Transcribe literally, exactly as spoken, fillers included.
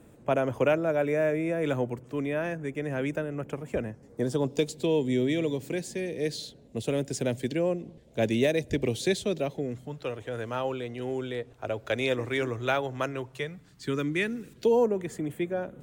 para mejorar la calidad de vida y las oportunidades de quienes habitan en nuestras regiones. Y en ese contexto, Biobío lo que ofrece es no solamente ser anfitrión, gatillar este proceso de trabajo conjunto en las regiones de Maule, Ñuble, Araucanía, Los Ríos, Los Lagos, Mar Neuquén, sino también todo lo que significa